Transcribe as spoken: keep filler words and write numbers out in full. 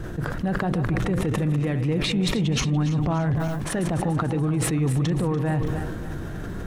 Në katër pikë tetëdhjetë e tre miliardë lekë ishte gjashtë muaj më parë, sa i takon kategorisë jo buxhetorëve.